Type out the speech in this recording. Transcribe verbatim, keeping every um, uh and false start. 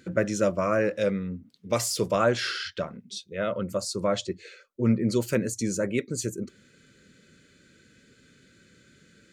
bei dieser Wahl, ähm, was zur Wahl stand, ja, und was zur Wahl steht. Und insofern ist dieses Ergebnis jetzt interessant.